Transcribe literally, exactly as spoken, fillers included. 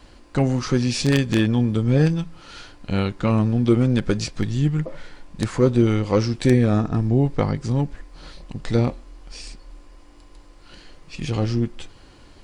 Quand vous choisissez des noms de domaine, euh, quand un nom de domaine n'est pas disponible, des fois de rajouter un, un mot par exemple. Donc là, si je rajoute